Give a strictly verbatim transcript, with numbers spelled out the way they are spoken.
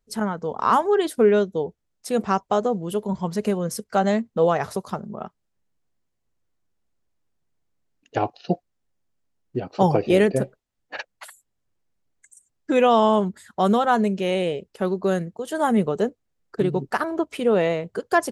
괜찮아도 아무리 졸려도 지금 바빠도 무조건 검색해보는 습관을 너와 약속하는 거야. 약속? 어, 약속까지 해야 예를 들, 돼? 그럼 언어라는 게 결국은 꾸준함이거든? 그리고 음, 깡도 필요해. 끝까지